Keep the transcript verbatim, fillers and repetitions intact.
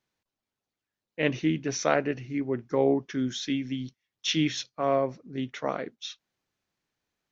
And he decided he would go to see the chiefs of the tribes.